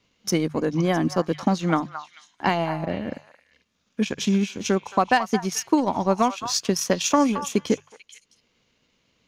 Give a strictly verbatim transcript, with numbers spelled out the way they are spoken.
C'est pour devenir une sorte de transhumain. Euh, je ne crois pas à ces discours. En revanche, ce que ça change, c'est que